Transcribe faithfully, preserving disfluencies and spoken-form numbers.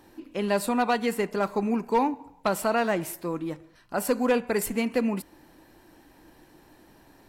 En la zona Valles de Tlajomulco pasará la historia, asegura el presidente municipal.